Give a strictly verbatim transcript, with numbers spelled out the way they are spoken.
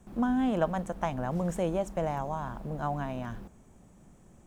ไม่แล้วมันจะแต่งแล้วมึงเซย์เยสไปแล้วอ่ะมึงเอาไงอ่ะ